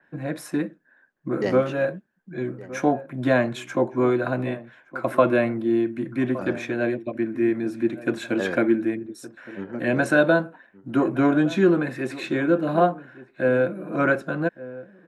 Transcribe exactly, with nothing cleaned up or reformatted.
Hepsi bö Genç. böyle, eee, çok genç, çok böyle, hani, kafa dengi, bi birlikte bir Evet. şeyler yapabildiğimiz, birlikte dışarı Evet. çıkabildiğimiz. Hı hı. Eee, mesela ben dö dördüncü yılım Es Eskişehir'de daha, eee, öğretmenler